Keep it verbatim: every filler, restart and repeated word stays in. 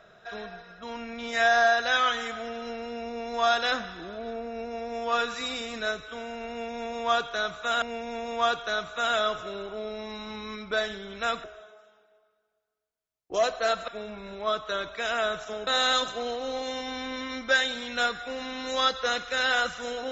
الدنيا لعب ولهو وزينة وتفاخر بينكم وتفاخر وتكاثر بينكم وتكاثر